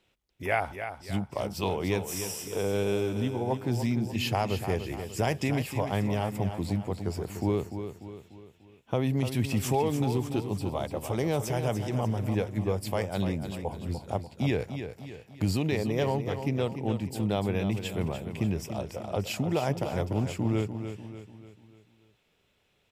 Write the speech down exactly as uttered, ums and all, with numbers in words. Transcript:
Ja, ja, super. So, jetzt, äh, liebe Rockesin, ich habe fertig. Seitdem ich vor einem Jahr vom Cousin-Podcast erfuhr, habe ich mich durch die Folgen gesuchtet und so weiter. Vor längerer Zeit habe ich immer mal wieder über zwei Anliegen gesprochen. Habt ihr gesunde Ernährung bei Kindern und die Zunahme der Nichtschwimmer im Kindesalter? Als Schulleiter einer Grundschule